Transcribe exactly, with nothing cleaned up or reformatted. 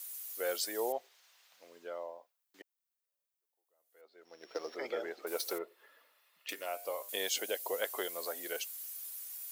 verzió, ugye a azért mondjuk el az ő nevét, hogy ezt ő csinálta, és hogy ekkor, ekkor jön az a híres